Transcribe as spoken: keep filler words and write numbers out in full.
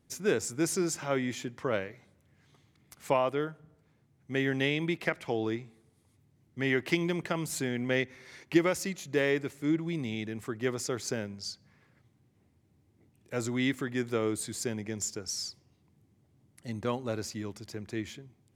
It's this. This is how you should pray. Father, may your name be kept holy. May your kingdom come soon. May give us each day the food we need and forgive us our sins as we forgive those who sin against us. And don't let us yield to temptation.